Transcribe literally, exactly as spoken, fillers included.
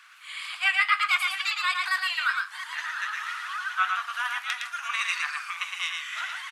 එයාට අපි දැසියෙන් ඉන්වයිට් කරලා තියෙනවා. තනකො දාන්නේ මොනේ දෙයක්.